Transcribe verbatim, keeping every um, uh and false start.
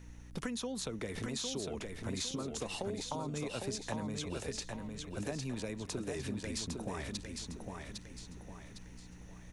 The prince also gave him his sword, and he smote the whole army of his enemies with it, and then he was able to live in peace and quiet.